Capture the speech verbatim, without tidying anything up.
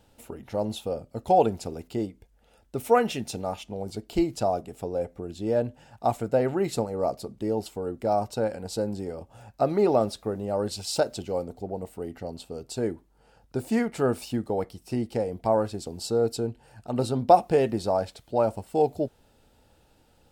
Free transfer. According to L'Équipe, the French international is a key target for Les Parisiens after they recently wrapped up deals for Ugarte and Asensio, and Milan Skriniar is set to join the club on a free transfer too. The future of Hugo Ekitike in Paris is uncertain, and as Mbappe desires to play off a focal